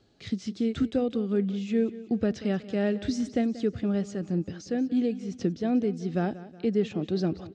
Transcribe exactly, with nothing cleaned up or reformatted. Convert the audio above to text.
critiquer tout ordre religieux ou patriarcal, tout système qui opprimerait certaines personnes, il existe bien des divas et des chanteuses importantes.